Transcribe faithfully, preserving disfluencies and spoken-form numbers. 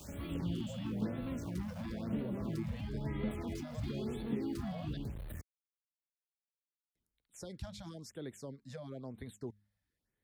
Sen kanske han ska liksom göra någonting stort.